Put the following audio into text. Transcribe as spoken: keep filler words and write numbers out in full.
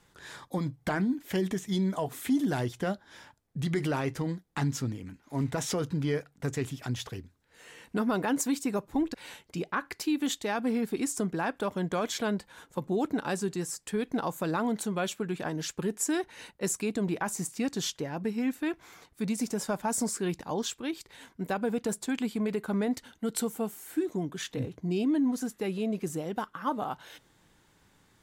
Und dann fällt es ihnen auch viel leichter, die Begleitung anzunehmen. Und das sollten wir tatsächlich anstreben. Nochmal ein ganz wichtiger Punkt. Die aktive Sterbehilfe ist und bleibt auch in Deutschland verboten, also das Töten auf Verlangen zum Beispiel durch eine Spritze. Es geht um die assistierte Sterbehilfe, für die sich das Verfassungsgericht ausspricht. Und dabei wird das tödliche Medikament nur zur Verfügung gestellt. Nehmen muss es derjenige selber, aber